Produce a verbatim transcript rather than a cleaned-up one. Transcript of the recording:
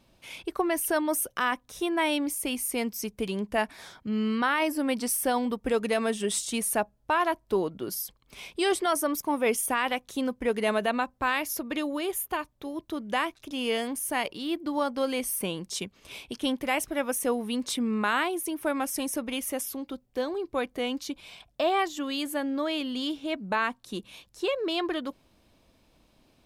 E começamos aqui na M seiscentos e trinta, mais uma edição do programa Justiça para Todos. E hoje nós vamos conversar aqui no programa da Mapar sobre o Estatuto da Criança e do Adolescente. E quem traz para você, ouvinte, mais informações sobre esse assunto tão importante é a juíza Noeli Rebaque, que é membro do